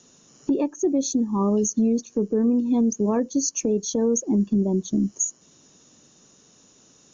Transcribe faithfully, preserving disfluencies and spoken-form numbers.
The exhibition hall is used for Birmingham's largest trade shows and conventions.